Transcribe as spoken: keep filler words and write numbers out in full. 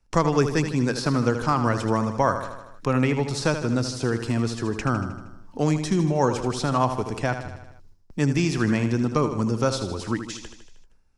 probably thinking that some of their comrades were on the bark, but unable to set the necessary canvas to return. Only two Moors were sent off with the captain, and these remained in the boat when the vessel was reached.